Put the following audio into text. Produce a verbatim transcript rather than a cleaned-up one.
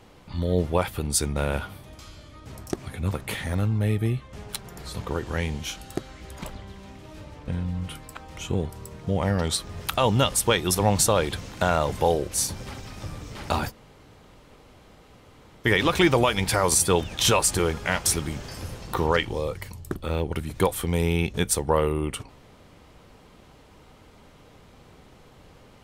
more weapons in there. Like another cannon, maybe? It's not great range. And, sure, more arrows. Oh, nuts, wait, it was the wrong side. Oh, balls. Ah. Okay, luckily the lightning towers are still just doing absolutely great work. Uh, what have you got for me? It's a road.